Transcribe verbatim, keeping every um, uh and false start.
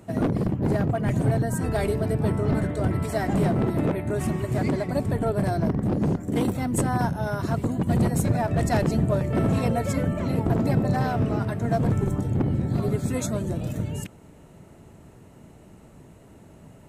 म्हणजे आपण आठवड्याला असं गाडीमध्ये पेट्रोल भरतो आणि ती जाते आपली, पेट्रोल संपलं की आपल्याला परत पेट्रोल भरावं लागतं. ट्रेल कॅम्पचा हा ग्रुप म्हणजे जसं काय आपला चार्जिंग पॉईंट, ही एनर्जी अगदी आपल्याला आठवडाभर पुरते आणि रिफ्रेश होऊन जातो.